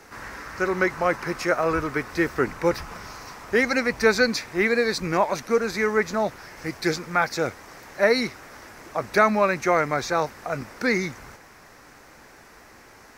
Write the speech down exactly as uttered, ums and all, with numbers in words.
that'll make my picture a little bit different. But even if it doesn't, even if it's not as good as the original, it doesn't matter. A, I'm damn well enjoying myself, and B,